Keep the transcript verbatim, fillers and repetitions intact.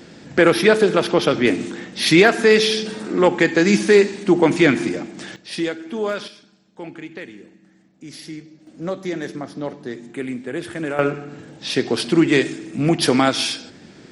Pero si haces las cosas bien, si haces lo que te dice tu conciencia, si actúas con criterio y si no tienes más norte que el interés general, se construye mucho más